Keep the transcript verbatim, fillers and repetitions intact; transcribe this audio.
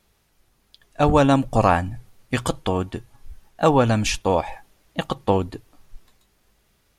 Awal ameqqran iqeṭṭu-d, awal amecṭuḥ iqeṭṭu-d.